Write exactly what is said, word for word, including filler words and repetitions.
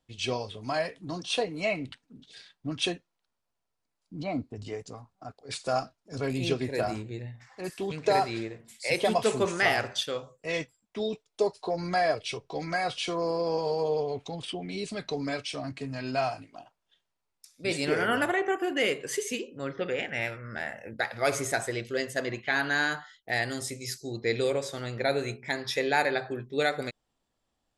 religioso, ma è- non c'è niente, non c'è niente dietro a questa religiosità. Incredibile, È tutta, incredibile. si È chiama tutto fuffa, commercio. è tutto commercio, commercio, consumismo e commercio anche nell'anima. Mi Vedi, non, non spiego? l'avrei proprio detto. Sì, sì, molto bene. Mm, eh, beh, poi si sa, se l'influenza americana eh, non si discute, loro sono in grado di cancellare la cultura come